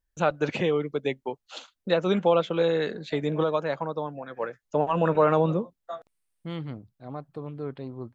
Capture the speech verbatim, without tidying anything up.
স্যারদেরকে ওই রূপে দেখবো। যে এতদিন পর আসলে সেই দিনগুলোর কথা এখনো তোমার মনে পড়ে, তোমার মনে পড়ে না বন্ধু? হুম হুম। আমার তো বন্ধু ওটাই বল